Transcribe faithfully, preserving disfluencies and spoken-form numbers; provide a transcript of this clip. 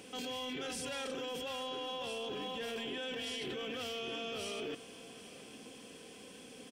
تمام سر و بار گریه می کنم.